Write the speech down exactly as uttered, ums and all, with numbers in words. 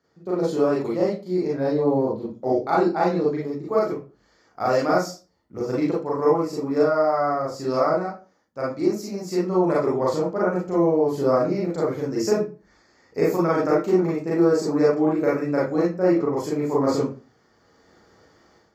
en la ciudad de Coyhaique en el año, o al año dos mil veinticuatro. Además, los delitos por robo y seguridad ciudadana también siguen siendo una preocupación para nuestra ciudadanía y nuestra región de Aysén. Es fundamental que el Ministerio de Seguridad Pública rinda cuenta y proporcione información